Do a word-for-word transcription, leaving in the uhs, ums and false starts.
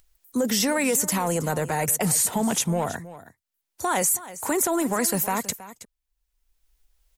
luxurious Italian leather bags, and so much more. Plus, Quince only works with factories.